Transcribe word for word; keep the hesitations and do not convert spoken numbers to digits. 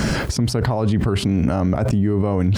some psychology person um, at the U of O, and